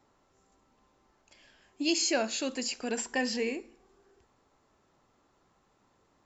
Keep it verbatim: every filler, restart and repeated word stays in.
еще шуточку расскажи